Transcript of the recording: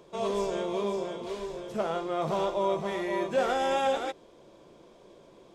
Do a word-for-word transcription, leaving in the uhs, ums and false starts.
تنها امیدم